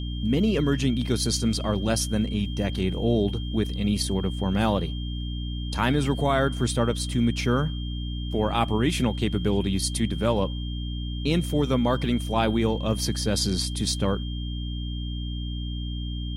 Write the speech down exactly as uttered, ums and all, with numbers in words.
Many emerging ecosystems are less than a decade old with any sort of formality. Time is required for startups to mature, for operational capabilities to develop, and for the marketing flywheel of successes to start.